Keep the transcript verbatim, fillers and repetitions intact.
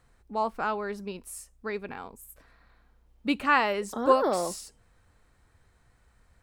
Wallflowers meets Ravenels. Because oh. books